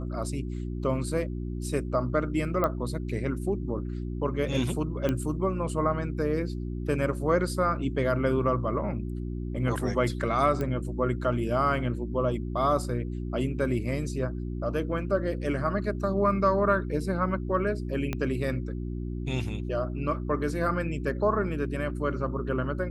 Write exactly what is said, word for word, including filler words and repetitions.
así. Entonces se están perdiendo las cosas que es el fútbol, porque uh-huh. el fútbol, el fútbol no solamente es tener fuerza y pegarle duro al balón. En el Correcto. Fútbol hay clase, en el fútbol hay calidad, en el fútbol hay pase, hay inteligencia. Date cuenta que el James que está jugando ahora, ese James, ¿cuál es? El inteligente. Uh-huh. Ya, no, porque ese James ni te corre ni te tiene fuerza, porque le meten